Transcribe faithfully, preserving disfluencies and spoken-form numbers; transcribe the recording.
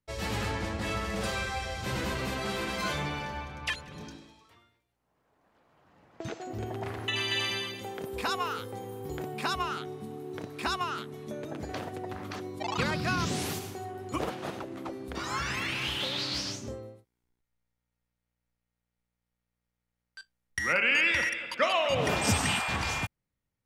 Come on! Come on! Come on! Here I come! Ready, go!